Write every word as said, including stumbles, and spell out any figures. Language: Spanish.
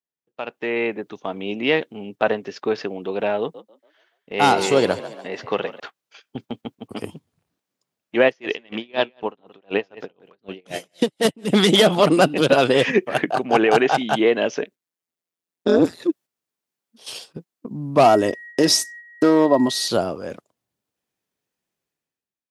Parte de tu familia, un parentesco de segundo grado. Ah, Eh, suegra. es correcto. Ok. Iba a decir enemiga por naturaleza, pero pues no llega ahí. Enemiga por naturaleza. Como leones y hienas, ¿eh? Vale, esto vamos a ver.